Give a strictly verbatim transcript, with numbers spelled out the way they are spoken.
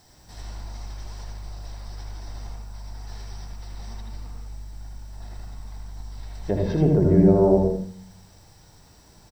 休みという名の